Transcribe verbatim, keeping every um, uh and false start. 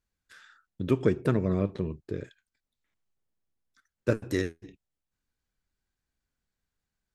どっか行ったのかなと思って。だって